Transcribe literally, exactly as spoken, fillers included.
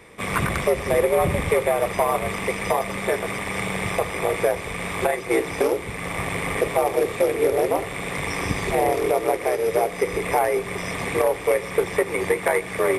First later, we're going to see about a five and six, five and seven. Something like that. Napier still. The path is showing you a lever. And I'm located about fifty k northwest of Sydney, the K three